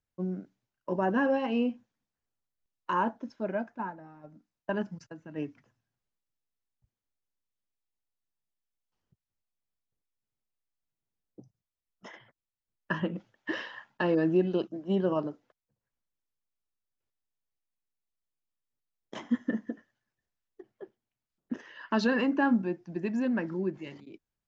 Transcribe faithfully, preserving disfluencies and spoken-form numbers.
أم- وبعدها بقى ايه، قعدت اتفرجت على ثلاث مسلسلات. ايوه، دي ال- دي الغلط. عشان انت بت- بتبذل مجهود يعني.